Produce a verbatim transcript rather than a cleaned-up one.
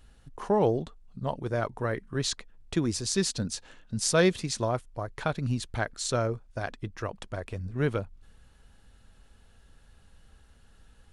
crawled, not without great risk, to his assistance and saved his life by cutting his pack so that it dropped back in the river.